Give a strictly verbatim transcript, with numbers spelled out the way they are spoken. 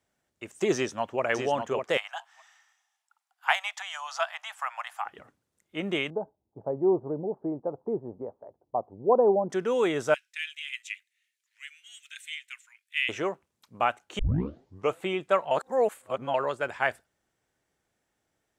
If this is not what I want to obtain, I need to use a different modifier. Indeed, if I use remove filter, this is the effect. But what I want to do is uh, tell the engine, remove the filter from Azure, but keep the filter on proof of models that have